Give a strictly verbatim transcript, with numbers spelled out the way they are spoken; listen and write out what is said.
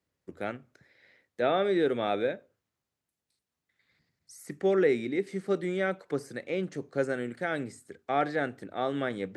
Furkan. Devam ediyorum abi. Sporla ilgili FIFA Dünya Kupası'nı en çok kazanan ülke hangisidir? Arjantin, Almanya,